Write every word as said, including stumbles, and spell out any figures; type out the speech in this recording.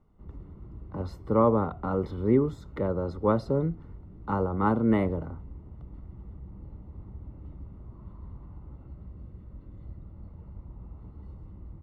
Es troba als rius que desguassen a la Mar Negra.